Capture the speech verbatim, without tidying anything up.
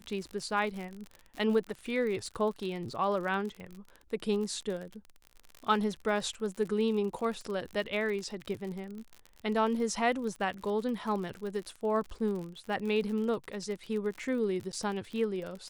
Socrates beside him, and with the furious Colchians all around him, the king stood. On his breast was the gleaming corselet that Ares had given him, and on his head was that golden helmet with its four plumes that made him look as if he were truly the son of Helios,